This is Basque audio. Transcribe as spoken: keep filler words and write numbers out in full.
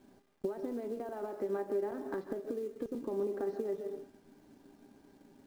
Goazen begirada bat ematera aztertu dituzun komunikazio estrategiak.